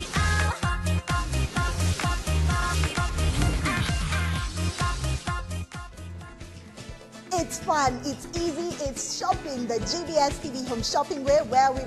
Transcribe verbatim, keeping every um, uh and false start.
It's fun, it's easy, it's shopping, the G B S T V Home Shopping Way, where we